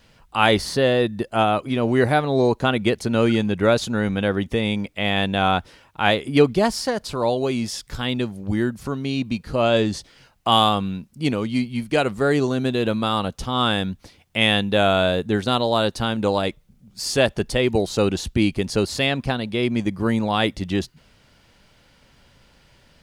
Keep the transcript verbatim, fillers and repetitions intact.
I said, uh, you know, we were having a little kind of get to know you in the dressing room and everything, and uh, I, you know, guest sets are always kind of weird for me because, um, you know, you you've got a very limited amount of time, and uh, there's not a lot of time to like set the table, so to speak, and so Sam kind of gave me the green light to just